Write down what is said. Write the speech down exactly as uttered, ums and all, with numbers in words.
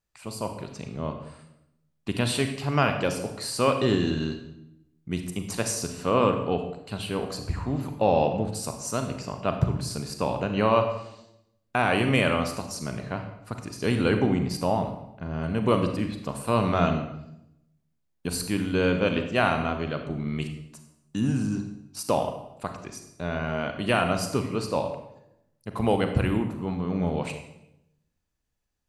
från saker och ting. Och det kanske kan märkas också i mitt intresse för och kanske också behov av motsatsen, liksom, den pulsen i staden. Jag är ju mer av en stadsmänniska faktiskt. Jag gillar ju att bo inne i stan. Uh, nu bor jag lite utanför, men jag skulle väldigt gärna vilja bo mitt i stan faktiskt. Uh, gärna en större stad. Jag kommer ihåg en period, många år